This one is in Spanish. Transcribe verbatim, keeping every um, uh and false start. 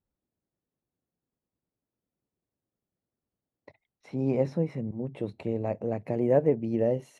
Sí, eso dicen muchos, que la la calidad de vida es